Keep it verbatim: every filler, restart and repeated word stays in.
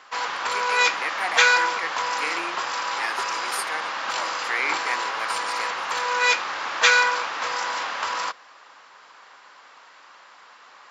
getting later appointed Kerry as Minister for Trade and Overseas Development.